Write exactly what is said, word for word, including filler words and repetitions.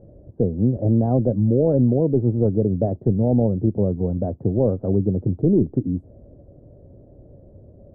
thing, and now that more and more businesses are getting back to normal and people are going back to work, are we going to continue to eat